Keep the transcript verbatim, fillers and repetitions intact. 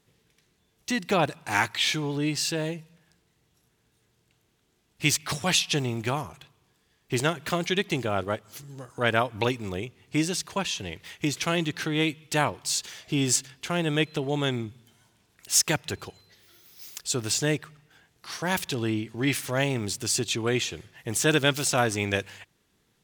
Did God actually say? He's questioning God. He's not contradicting God right, right out blatantly. He's just questioning. He's trying to create doubts. He's trying to make the woman skeptical. So the snake craftily reframes the situation. Instead of emphasizing that